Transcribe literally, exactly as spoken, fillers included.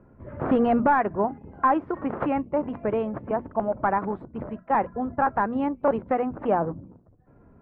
Sin embargo, hay suficientes diferencias como para justificar un tratamiento diferenciado.